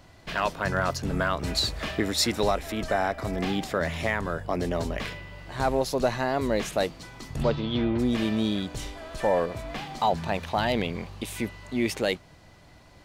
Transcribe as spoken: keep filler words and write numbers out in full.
Alpine routes in the mountains, we've received a lot of feedback on the need for a hammer on the Nomic. Have also the hammer is like what you really need for alpine climbing. If you use like